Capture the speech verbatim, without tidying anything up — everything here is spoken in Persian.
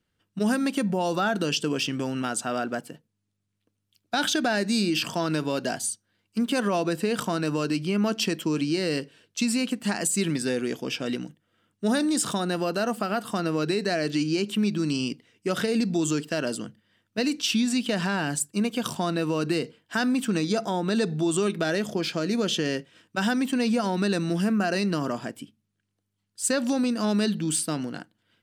مهمه که باور داشته باشیم به اون مذهب. البته بخش بعدیش خانواده است. اینکه رابطه خانوادگی ما چطوریه چیزیه که تأثیر میذاره روی خوشحالیمون. مهم نیست خانواده رو فقط خانواده درجه یک میدونید یا خیلی بزرگتر از اون، ولی چیزی که هست اینه که خانواده هم میتونه یه عامل بزرگ برای خوشحالی باشه و هم میتونه یه عامل مهم برای ناراحتی. سومین عامل دوستامونن.